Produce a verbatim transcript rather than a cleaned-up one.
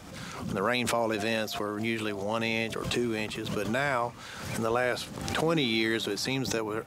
The rainfall events were usually one inch or two inches, but now, in the last twenty years, it seems that we're,